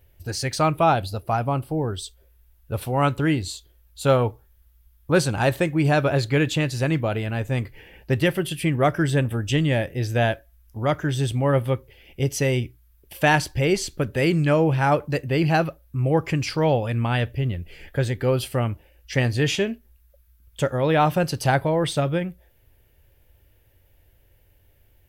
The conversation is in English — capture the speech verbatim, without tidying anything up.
the six on fives, the five on fours, the four on threes. So listen, I think we have as good a chance as anybody. And I think the difference between Rutgers and Virginia is that Rutgers is more of a, it's a fast pace, but they know how, they have more control, in my opinion, because it goes from transition to early offense attack while we're subbing